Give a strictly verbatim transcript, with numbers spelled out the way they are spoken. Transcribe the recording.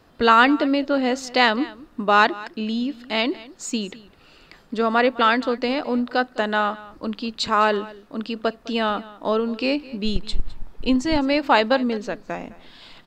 Plant में तो है stem, bark, leaf and seed. जो हमारे प्लांट्स होते हैं उनका तना, उनकी छाल, उनकी पत्तियाँ और उनके बीज, इनसे हमें फाइबर मिल सकता है।